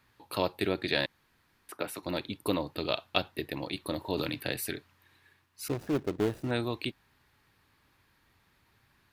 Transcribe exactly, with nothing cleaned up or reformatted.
変わってるわけじゃないですか。そこのいっこの音が合っててもいっこのコードに対する。そうするとベースの動き